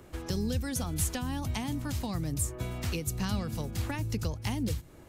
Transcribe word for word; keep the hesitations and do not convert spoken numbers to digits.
delivers on style and performance. It's powerful, practical, and